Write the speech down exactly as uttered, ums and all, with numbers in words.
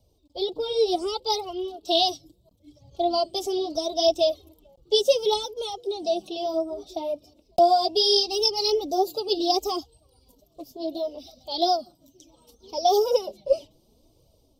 बिल्कुल यहाँ पर हम थे, फिर वापस हम घर गए थे। पीछे व्लॉग में आपने देख लिया होगा शायद। तो अभी देखिए मैंने अपने दोस्त को भी लिया था उस वीडियो में। Hello hello